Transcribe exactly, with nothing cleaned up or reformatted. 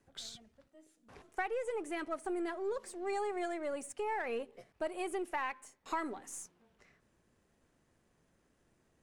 Freddie is an example of something that looks really, really, really scary, but is in fact harmless.